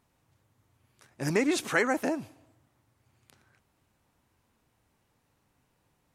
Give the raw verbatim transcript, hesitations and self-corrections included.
And then maybe just pray right then.